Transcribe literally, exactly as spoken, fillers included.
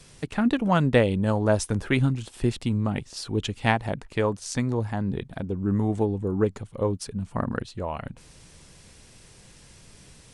I counted one day no less than three hundred fifty mice which a cat had killed single-handed at the removal of a rick of oats in a farmer's yard.